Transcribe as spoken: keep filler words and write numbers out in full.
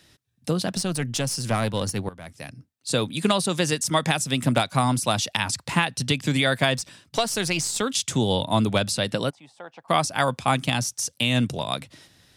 those episodes are just as valuable as they were back then. So you can also visit smartpassiveincome.com slash askpat to dig through the archives. Plus, there's a search tool on the website that lets you search across our podcasts and blog.